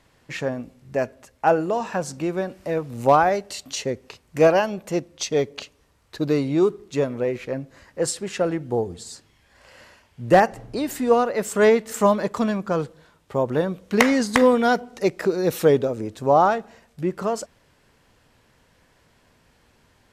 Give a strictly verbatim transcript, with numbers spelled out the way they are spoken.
that Allah has given a white check, guaranteed check to the youth generation, especially boys, that if you are afraid from economical problem, please do not be afraid of it. Why? Because